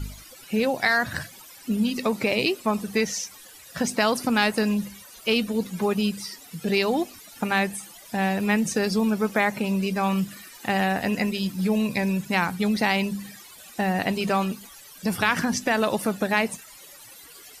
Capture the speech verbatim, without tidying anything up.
heel erg niet oké. Okay, want het is gesteld vanuit een able-bodied bril. Vanuit uh, mensen zonder beperking die dan uh, en, en die jong, en, ja, jong zijn. Uh, en die dan de vraag gaan stellen of we bereid